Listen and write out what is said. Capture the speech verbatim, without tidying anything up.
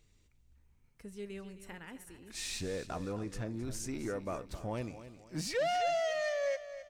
Because you're the only ten I see. Shit, I'm the only ten you see. You're about twenty. Shit!